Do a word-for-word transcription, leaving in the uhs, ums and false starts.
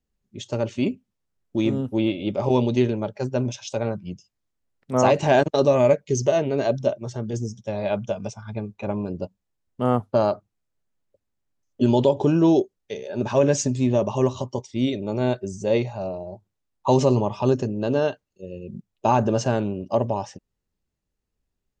يشتغل فيه ويب- امم ويبقى هو مدير المركز ده، مش هشتغل انا بايدي. اه ساعتها انا اقدر اركز بقى ان انا ابدا مثلا بيزنس بتاعي، ابدا مثلا حاجه من الكلام من ده. اه فالموضوع كله إيه، انا بحاول ارسم فيه بقى، بحاول اخطط فيه ان انا ازاي ه- هوصل لمرحله ان انا آه، بعد مثلا اربع